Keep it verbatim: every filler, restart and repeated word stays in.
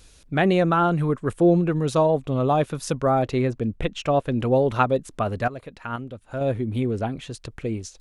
Many a man who had reformed and resolved on a life of sobriety has been pitched off into old habits by the delicate hand of her whom he was anxious to please.